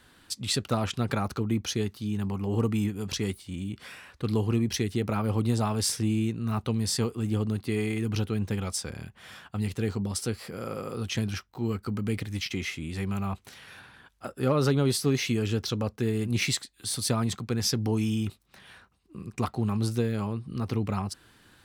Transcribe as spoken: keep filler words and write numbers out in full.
Když se ptáš na krátkodobý přijetí nebo dlouhodobý přijetí, to dlouhodobý přijetí je právě hodně závislý na tom, jestli lidi hodnotí dobře tu integraci. A v některých oblastech uh, začínají trošku jakoby být kritičtější, zejména jo, zajímavý slyší, že třeba ty nižší sociální skupiny se bojí tlaku na mzdy, jo, na trhu práce.